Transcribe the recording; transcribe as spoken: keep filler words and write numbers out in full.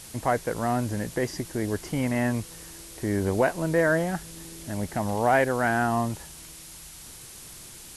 pipe that runs, and it basically, we're teeing in to the wetland area, and we come right around